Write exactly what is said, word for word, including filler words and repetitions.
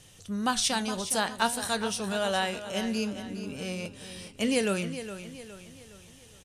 מה שאני רוצה, אף אחד לא שומר עליי, אין לי, אין לי אלוהים.